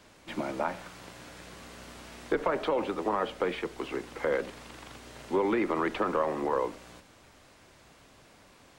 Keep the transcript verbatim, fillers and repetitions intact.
My life. If I told you that when our spaceship was repaired, we'll leave and return to our own world,